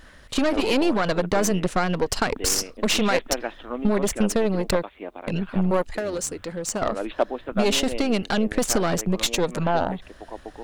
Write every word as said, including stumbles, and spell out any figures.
She might be any one of a dozen definable types, or she might, more disconcertingly to him and more perilously to herself, be a shifting and uncrystallized mixture of them all.